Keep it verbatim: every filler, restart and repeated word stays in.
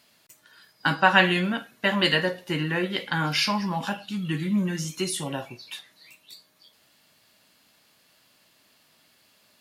Un paralume permet d'adapter l'œil à un changement rapide de luminosité sur la route.